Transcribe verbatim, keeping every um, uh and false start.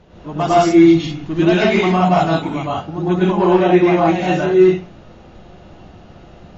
ba su yi shi to me rage ma ba za ku yi ba kuma kuma wurare da yawa ne zabe